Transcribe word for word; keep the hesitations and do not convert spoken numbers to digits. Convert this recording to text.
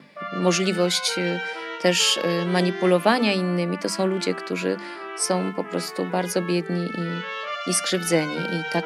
możliwość też manipulowania innymi, to są ludzie, którzy są po prostu bardzo biedni i, i skrzywdzeni. I tak